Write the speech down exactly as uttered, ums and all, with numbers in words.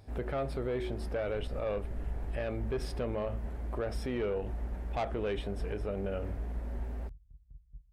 The conservation status of Ambystoma gracile populations is unknown.